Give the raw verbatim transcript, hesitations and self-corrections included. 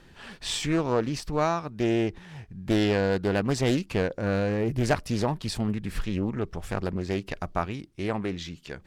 sur l'histoire des, des, euh, de la mosaïque euh, et des artisans qui sont venus du Frioul pour faire de la mosaïque à Paris et en Belgique.